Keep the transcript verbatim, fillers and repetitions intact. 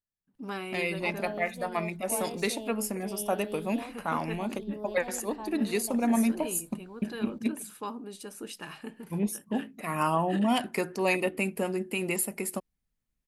Mas É, já entra a agora, Mas parte da é, eu amamentação. Deixa pra você me assustar depois. Vamos com sempre calma, que a gente quando conversa outro dia sobre a isso amamentação. aí, tem outra, outras formas de assustar. Vamos com calma, que eu tô ainda tentando entender essa questão